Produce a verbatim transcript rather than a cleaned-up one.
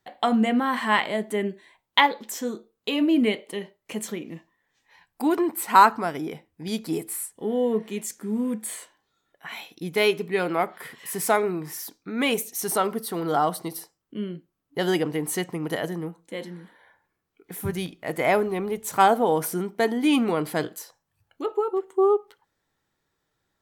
Og med mig har jeg den altid eminente Katrine. Guten Tag, Marie. Wie geht's? Oh, geht's gut. Ej, i dag, det bliver jo nok sæsonens mest sæsonbetonede afsnit. Mm. Jeg ved ikke, om det er en sætning, men det er det nu. Det er det nu. Fordi at det er jo nemlig tredive år siden Berlinmuren faldt. Whoop, whoop, whoop, whoop.